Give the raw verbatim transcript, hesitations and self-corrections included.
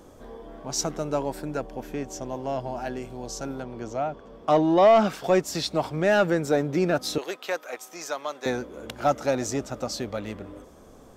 Was hat dann daraufhin der Prophet sallallahu alaihi wasallam gesagt? Allah freut sich noch mehr, wenn sein Diener zurückkehrt, als dieser Mann, der gerade realisiert hat, dass er überleben wird.